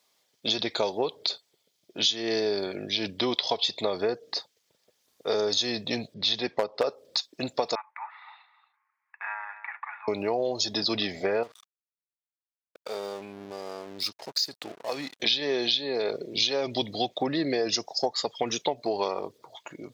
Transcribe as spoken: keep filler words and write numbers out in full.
J'ai des carottes, j'ai j'ai deux ou trois petites navettes, euh, j'ai une- j'ai des patates, une patate, oignons, j'ai des olives vertes. Euh, euh, je crois que c'est tout. Ah oui, j'ai j'ai euh, j'ai un bout de brocoli, mais je crois que ça prend du temps pour euh, pour que